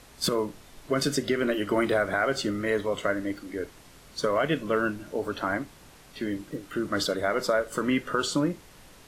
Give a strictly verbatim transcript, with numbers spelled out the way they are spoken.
So once it's a given that you're going to have habits, you may as well try to make them good. So I did learn over time to improve my study habits. I, for me personally,